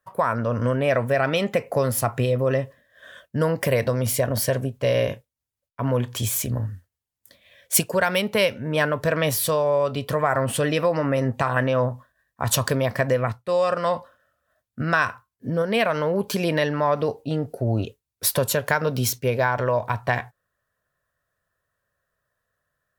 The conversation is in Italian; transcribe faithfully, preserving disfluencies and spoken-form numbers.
Quando non ero veramente consapevole, non credo mi siano servite a moltissimo. Sicuramente mi hanno permesso di trovare un sollievo momentaneo a ciò che mi accadeva attorno, ma non erano utili nel modo in cui sto cercando di spiegarlo a te.